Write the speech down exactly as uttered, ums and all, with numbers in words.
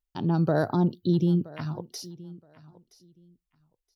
number on eating out.